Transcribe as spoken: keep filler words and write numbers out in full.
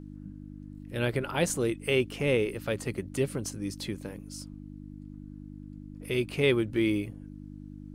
And I can isolate A K if I take a difference of these two things. A K would be